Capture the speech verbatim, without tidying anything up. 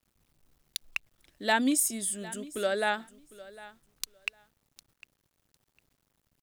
Lamisi zu dukplɔla.